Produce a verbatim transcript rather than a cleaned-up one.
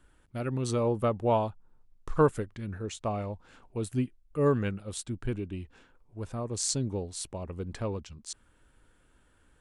Mademoiselle Vaubois, perfect in her style, was the ermine of stupidity, without a single spot of intelligence.